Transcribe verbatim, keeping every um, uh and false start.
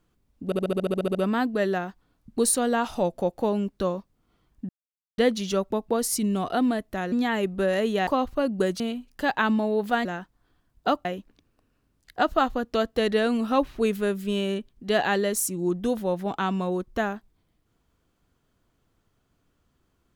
Gbe ma gbe la, kposɔ la xɔ kɔkɔ ŋutɔ. Ɖe dzidzɔkpɔkpɔ si nɔ eme ta la, enyae be eya kɔ eƒe gbe dzi ke amewo va la, exɔe. Eƒe aƒetɔ te ɖe eŋu heƒoe vevie ɖe ale si wòdo vɔvɔ̃ amewo ta.